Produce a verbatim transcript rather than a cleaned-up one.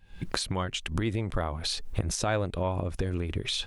Marched breathing prowess in silent awe of their leaders.